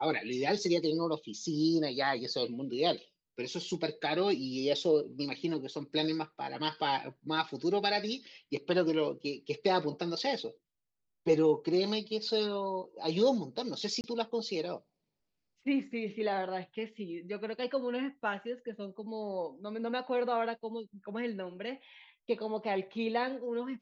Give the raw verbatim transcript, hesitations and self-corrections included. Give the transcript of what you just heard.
Ahora, lo ideal sería tener una oficina ya, y eso es el mundo ideal. Pero eso es súper caro y eso me imagino que son planes más para más, para, más a futuro para ti y espero que, lo, que, que estés apuntándose a eso. Pero créeme que eso ayuda un montón. No sé si tú lo has considerado. Sí, sí, sí, la verdad es que sí. Yo creo que hay como unos espacios que son como, no me, no me acuerdo ahora cómo, cómo es el nombre, que como que alquilan unos